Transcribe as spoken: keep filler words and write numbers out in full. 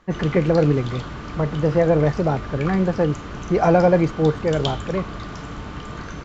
cricket lover मिलेंगे, but जैसे अगर वैसे बात करें ना इन द सेंस कि अलग अलग स्पोर्ट्स की अगर बात करें